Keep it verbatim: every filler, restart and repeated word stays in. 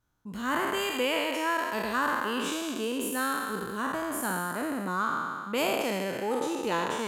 ભારતે બે હજાર અઢાર એશિયન ગેમ્સના ઉદ્ઘાટન સમારંભમાં બે ચંદ્રકો જીત્યા છે.